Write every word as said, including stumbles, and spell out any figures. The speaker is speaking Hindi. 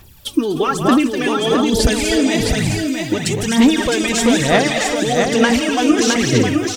वास्तविक में वो सही में वो जितना ही परमेश्वर है उतना ही मनुष्य है।